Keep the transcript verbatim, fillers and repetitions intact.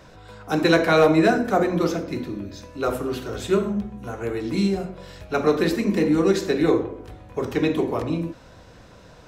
Ante la calamidad caben dos actitudes, la frustración, la rebeldía, la protesta interior o exterior. ¿Por qué me tocó a mí?